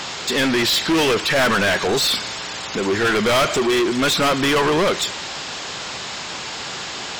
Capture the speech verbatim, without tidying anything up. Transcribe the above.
in the School of Tabernacles that we heard about that we must not be overlooked.